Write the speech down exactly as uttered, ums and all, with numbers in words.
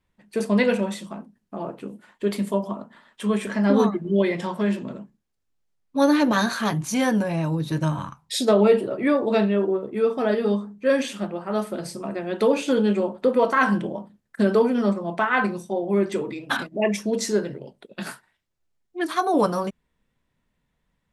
就从那个时候喜欢，然后就就挺疯狂的，就会去看他录节哇目、演唱会什么的。哇，那还蛮罕见的诶，我觉得。是的，我也觉得，因为我感觉我因为后来就有认识很多他的粉丝嘛，感觉都是那种都比我大很多，可能都是那种什么八零后或者九零年代初期的那种。对。因为他们我能理